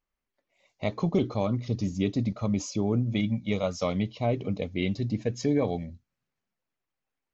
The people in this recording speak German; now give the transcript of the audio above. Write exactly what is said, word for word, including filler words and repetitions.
Herr Kuckelkorn kritisierte die Kommission wegen ihrer Säumigkeit und erwähnte die Verzögerungen.